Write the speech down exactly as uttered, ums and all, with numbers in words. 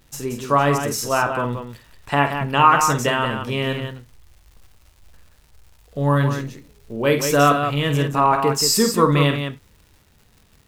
He tries to slap him. Pac knocks him down again. Orange wakes up, hands in pockets. Superman